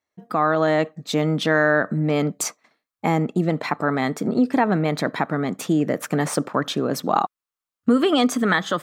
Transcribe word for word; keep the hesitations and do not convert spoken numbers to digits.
garlic, ginger, mint, and even peppermint. And you could have a mint or peppermint tea that's going to support you as well. Moving into the menstrual